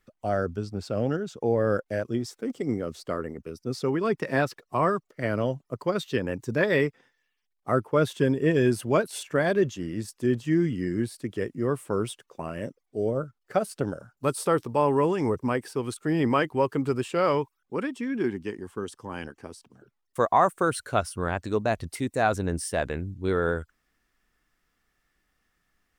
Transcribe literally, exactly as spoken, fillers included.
are business owners or at least thinking of starting a business. So we like to ask our panel a question. And today, our question is, what strategies did you use to get your first client or customer? Let's start the ball rolling with Mike Silvestrini. Mike, welcome to the show. What did you do to get your first client or customer? For our first customer, I have to go back to two thousand seven. We were